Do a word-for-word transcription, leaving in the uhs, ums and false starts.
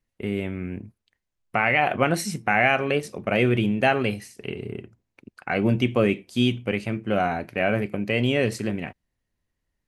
em, pagar, bueno, no sé si pagarles o por ahí brindarles eh, algún tipo de kit, por ejemplo, a creadores de contenido y decirles, mira,